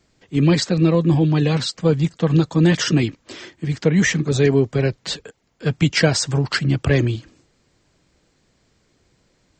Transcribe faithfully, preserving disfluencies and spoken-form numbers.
і майстер народного малярства Віктор Наконечний. Віктор Ющенко заявив перед, під час вручення премій.